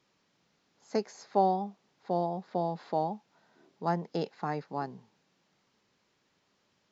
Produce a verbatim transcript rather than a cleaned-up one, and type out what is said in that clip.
six four four four four one eight five one